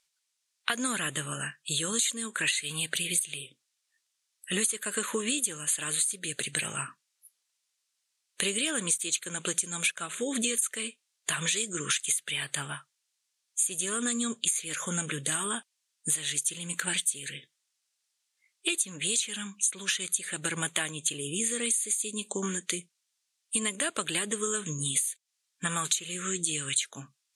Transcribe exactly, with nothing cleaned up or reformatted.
Одно радовало – елочные украшения привезли. Люся, как их увидела, сразу себе прибрала. Пригрела местечко на платяном шкафу в детской, там же игрушки спрятала. Сидела на нем и сверху наблюдала за жителями квартиры. Этим вечером, слушая тихое бормотание телевизора из соседней комнаты, иногда поглядывала вниз на молчаливую девочку,